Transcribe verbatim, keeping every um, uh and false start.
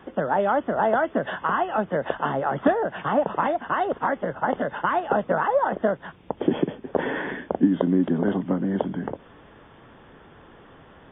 Arthur, I, Arthur, I, Arthur, I, Arthur, I, Arthur, I, I, I, Arthur, Arthur, I, Arthur, I, Arthur. He's an eager little bunny, isn't he?